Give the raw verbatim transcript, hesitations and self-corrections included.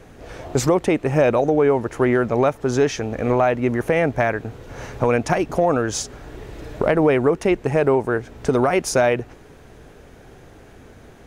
Just rotate the head all the way over to where you're in the left position and allow you to give your fan pattern. And when in tight corners, right away rotate the head over to the right side